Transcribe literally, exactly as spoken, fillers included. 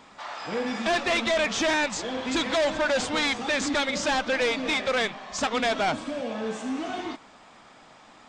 And they get a chance to go for the sweep this coming Saturday dito rin sa Cuneta.